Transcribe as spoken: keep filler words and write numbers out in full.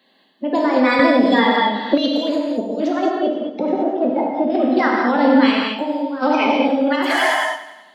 ไม่เป็นไรนะหนึ่งกันมีกูอยู่กูช่วยคิดกูช่วยคิดคิดได้ทุกอย่างเพราะอะไรรู้ไหมกูเอาแผนกูนะ